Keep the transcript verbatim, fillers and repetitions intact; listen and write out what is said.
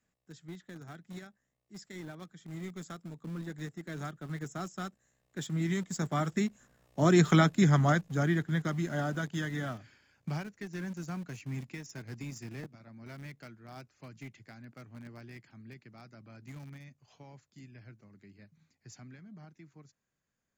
तशवीश का इजहार किया। इसके अलावा कश्मीरियों के साथ मुकम्मल यकजहती का इजहार करने के साथ साथ कश्मीरियों की सफारती और इखलाकी हमायत जारी रखने का भी अयादा किया गया। भारत के ज़ेर इंतज़ाम कश्मीर के सरहदी ज़िले बारामूला में कल रात फौजी ठिकाने पर होने वाले एक हमले के बाद आबादियों में खौफ की लहर दौड़ गई है। इस हमले में भारतीय फोर्स